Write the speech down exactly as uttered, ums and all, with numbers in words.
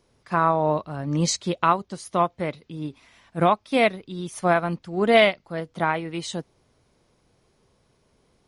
kao uh, niški autostoper i roker i svoje avanture koje traju više od